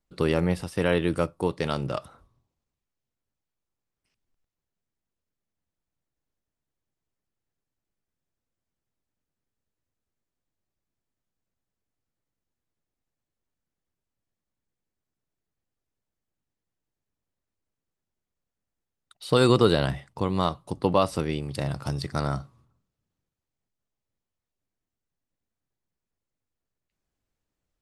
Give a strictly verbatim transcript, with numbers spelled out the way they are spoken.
と辞めさせられる学校ってなんだ？そういうことじゃない。これまあ言葉遊びみたいな感じかな。